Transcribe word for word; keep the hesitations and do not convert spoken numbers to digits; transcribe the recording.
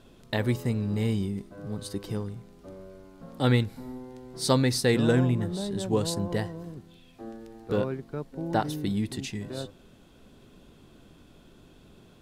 Everything near you wants to kill you. I mean, some may say loneliness is worse than death, but that's for you to choose.